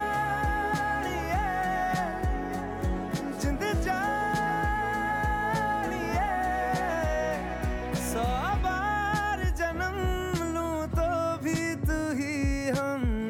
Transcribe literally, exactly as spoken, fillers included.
सौ बार जन्म लूं तो भी तू ही हम